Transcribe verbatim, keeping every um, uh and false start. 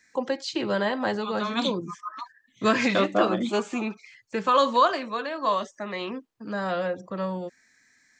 competitiva, né? Mas eu Eu gosto de também. todos. Gosto Eu de todos. também. Assim, você falou vôlei, vôlei eu gosto também. Na, quando eu